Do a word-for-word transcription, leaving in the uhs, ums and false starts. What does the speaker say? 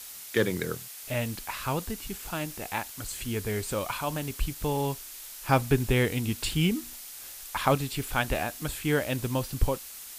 getting there. And how did you find the atmosphere there? So how many people have been there in your team? How did you find the atmosphere? And the most important